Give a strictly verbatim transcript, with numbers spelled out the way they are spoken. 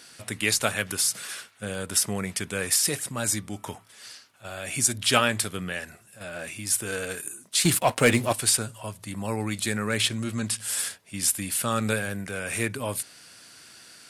The guest I have this uh, this morning today, Seth Mazibuko. Uh, he's a giant of a man. Uh, he's the Chief Operating Officer of the Moral Regeneration Movement. He's the founder and uh, head of